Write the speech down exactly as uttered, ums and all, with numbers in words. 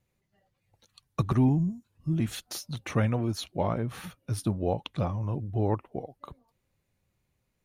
A groom lifts the train of his wife as they walk down a boardwalk.